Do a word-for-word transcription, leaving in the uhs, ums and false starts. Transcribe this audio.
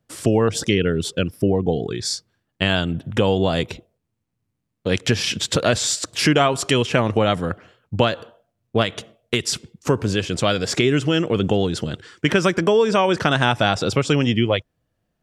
four skaters and four goalies and go like, like just sh- a shootout, skills challenge, whatever. But like it's for position. So either the skaters win or the goalies win, because like the goalies always kind of half-assed, especially when you do like